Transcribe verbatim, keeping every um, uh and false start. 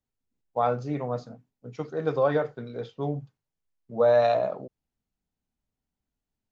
وعلى الزيرو مثلا، ونشوف ايه اللي اتغير في الاسلوب و